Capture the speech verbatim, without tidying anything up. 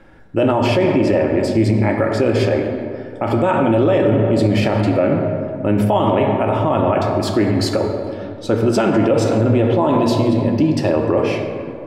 Then I'll shade these areas using Agrax Earthshade. After that, I'm going to layer them using the Shabti Bone, and then finally add a highlight with Screaming Skull. So for the Zandri dust, I'm going to be applying this using a detail brush,